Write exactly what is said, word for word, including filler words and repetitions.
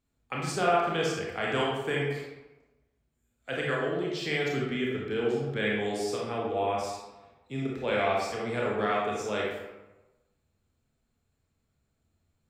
I'm just not optimistic. I don't think, I think our only chance would be if the Bills and Bengals somehow lost in the playoffs and we had a route that's like